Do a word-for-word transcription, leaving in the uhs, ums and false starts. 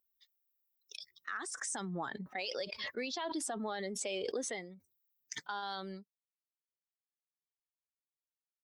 ask someone, right? Like reach out to someone and say, listen, um,